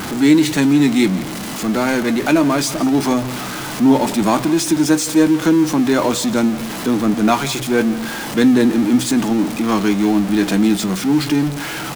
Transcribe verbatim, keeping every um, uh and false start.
wenig Termine geben. Von daher werden die allermeisten Anrufer nur auf die Warteliste gesetzt werden können, von der aus sie dann irgendwann benachrichtigt werden, wenn denn im Impfzentrum ihrer Region wieder Termine zur Verfügung stehen.